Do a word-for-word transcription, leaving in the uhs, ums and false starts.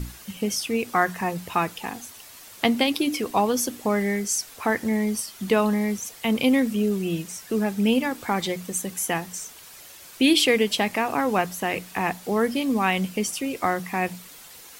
a History Archive podcast. And thank you to all the supporters, partners, donors, and interviewees who have made our project a success. Be sure to check out our website at Oregon Wine History Archive